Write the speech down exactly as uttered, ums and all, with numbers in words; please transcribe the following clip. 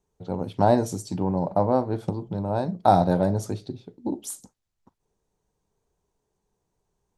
Aber ich meine, es ist die Donau. Aber wir versuchen den Rhein. Ah, der Rhein ist richtig. Ups.